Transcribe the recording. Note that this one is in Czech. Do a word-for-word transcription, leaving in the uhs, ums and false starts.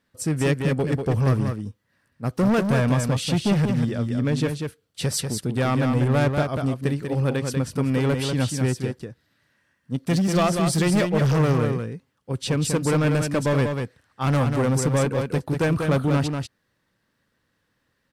věk nebo i pohlaví. Na tohle téma jsme všichni hrdí a víme, že v Česku to děláme nejlépe a v některých ohledech jsme v tom nejlepší na světě. Někteří z vás už zřejmě odhalili, o čem se budeme dneska bavit. Ano, budeme se bavit o tekutém chlebu na